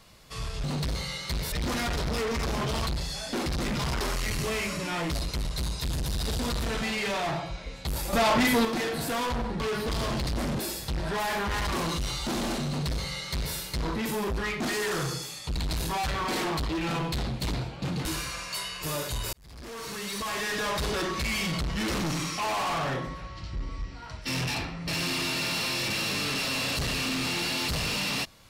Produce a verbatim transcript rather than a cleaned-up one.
They won't have to play one of our long, you know, playing tonight. This one's gonna be uh, about people who get stoned with um, drive around, or people who drink beer, drive around, you know. But unfortunately, you might end up with a D U I.